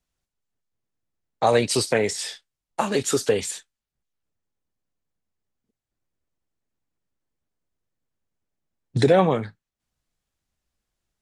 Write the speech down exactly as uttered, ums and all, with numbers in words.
Além de suspense. Além de suspense. Drama?